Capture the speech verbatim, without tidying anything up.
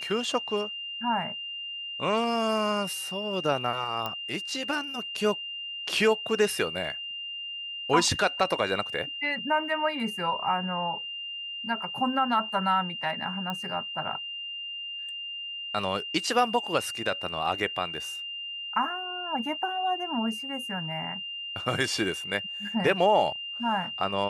給食。はい。うーん、そうだな。一番の記憶、記憶ですよね。美味あ、しかったとかじゃなくて。で、なんでもいいですよ。あの、なんかこんなのあったな、みたいな話があったら。あの、一番僕が好きだったのは揚げパンです。ああ、揚げパンはでも美味しいですよね。美味しいですね。はい。でも、はい。あの